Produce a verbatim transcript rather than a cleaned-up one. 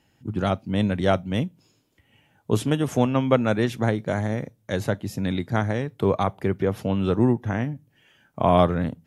गुजरात में नडियाद में। उसमें जो फ़ोन नंबर नरेश भाई का है ऐसा किसी ने लिखा है, तो आप कृपया फ़ोन ज़रूर उठाएं और